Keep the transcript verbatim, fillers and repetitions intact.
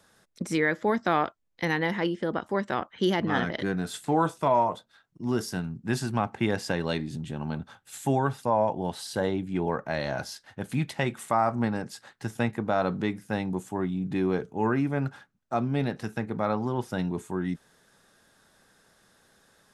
Zero forethought. And I know how you feel about forethought. He had none my of it. My goodness. Forethought. Listen, this is my P S A, ladies and gentlemen. Forethought will save your ass. If you take five minutes to think about a big thing before you do it, or even a minute to think about a little thing before you